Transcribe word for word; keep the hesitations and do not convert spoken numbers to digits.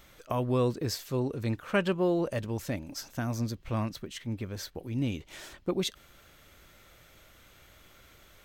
Our world is full of incredible edible things, thousands of plants which can give us what we need, but which